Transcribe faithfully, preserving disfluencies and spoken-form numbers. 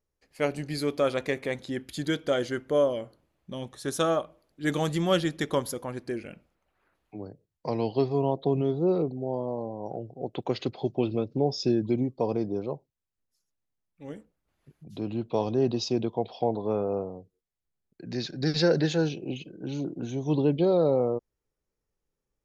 Faire du biseautage à quelqu'un qui est petit de taille, je vais pas. Donc c'est ça. J'ai grandi moi, j'étais comme ça quand j'étais jeune. Ouais. Alors, revenons à ton neveu, moi, en, en tout cas, je te propose maintenant, c'est de lui parler déjà, Oui. de lui parler et d'essayer de comprendre. euh, Déjà, déjà, déjà, je, je, je- je voudrais bien. euh,